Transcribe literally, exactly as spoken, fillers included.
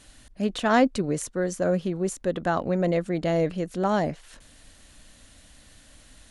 He tried to whisper as though he whispered about women every day of his life.